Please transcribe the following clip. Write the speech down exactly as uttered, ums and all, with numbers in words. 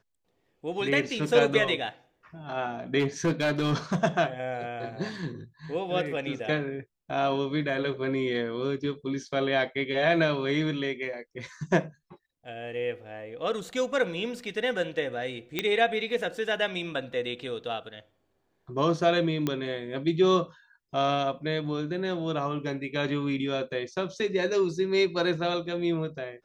वो बोलता है तीन सौ रुपया देगा, डेढ़ सौ का दो। वो बहुत फनी था। हाँ वो भी डायलॉग फनी है, वो जो पुलिस वाले आके गया ना वही लेके आके। अरे भाई, और उसके ऊपर मीम्स कितने बनते हैं भाई, फिर हेरा फेरी के सबसे ज्यादा मीम बनते हैं, देखे हो तो आपने। बहुत सारे मीम बने हैं अभी जो आ, अपने बोलते ना वो राहुल गांधी का जो वीडियो आता है सबसे ज्यादा उसी में ही परेश रावल का मीम होता है।